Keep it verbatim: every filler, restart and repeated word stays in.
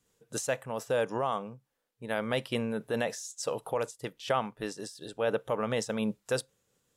the second or third rung, you know, making the next sort of qualitative jump is, is, is where the problem is. I mean, does